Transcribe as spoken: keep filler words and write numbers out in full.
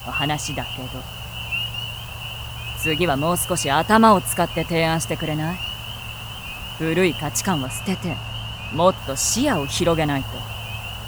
話だけど、次はもう少し頭を使って提案してくれない？古い価値観は捨てて、もっと視野を広げないと。